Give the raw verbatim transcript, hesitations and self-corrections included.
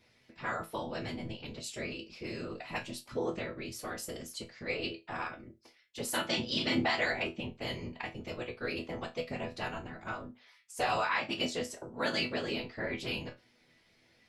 powerful women in the industry who have just pooled their resources to create um, just something even better, I think, than I think they would agree than what they could have done on their own. So I think it's just really, really encouraging.